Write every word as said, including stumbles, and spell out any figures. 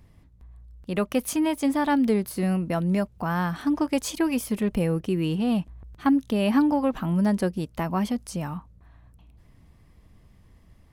이렇게 친해진 사람들 중 몇몇과 한국의 치료 기술을 배우기 위해 함께 한국을 방문한 적이 있다고 하셨지요.